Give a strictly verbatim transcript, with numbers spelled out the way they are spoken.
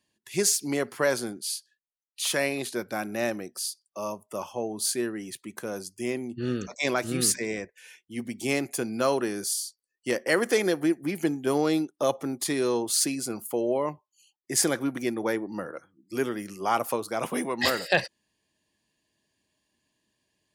his mere presence changed the dynamics of the whole series, because then mm. again, like mm. you said, you begin to notice, yeah, everything that we, we've been doing up until season four, it seemed like we were getting away with murder. Literally, a lot of folks got away with murder.